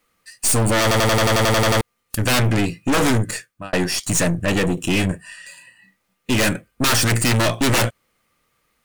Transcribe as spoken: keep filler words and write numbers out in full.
Szóval Wembley, jövünk május tizennegyedikén. Igen, második téma, jövök.